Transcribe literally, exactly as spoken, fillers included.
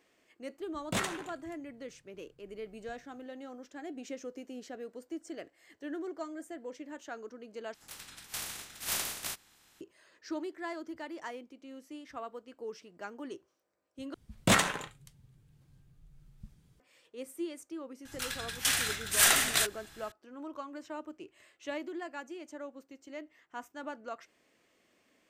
নেত্রী মমতা বন্দ্যোপাধ্যায়ের নির্দেশ মেনে এদিনের বিজয় সম্মেলনী অনুষ্ঠানে বিশেষ অতিথি হিসাবে উপস্থিত ছিলেন তৃণমূল কংগ্রেসের বসিরহাট সাংগঠনিক জেলার শ্রমিক রায় অধিকারী, আইএনটিটিইউসি সভাপতি Kaushik Ganguly, SC ST OBC সেলের সভাপতি সুরজিৎ বর্মন, হিঙ্গলগঞ্জ ব্লক তৃণমূল কংগ্রেস সভাপতি শাহিদুল্লাহ গাজী। এছাড়াও উপস্থিত ছিলেন হাসনাবাদ ব্লক